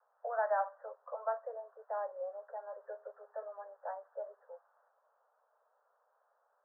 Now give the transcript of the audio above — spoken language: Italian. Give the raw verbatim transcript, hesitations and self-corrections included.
Un ragazzo combatte le entità aliene che hanno ridotto tutta l'umanità in schiavitù.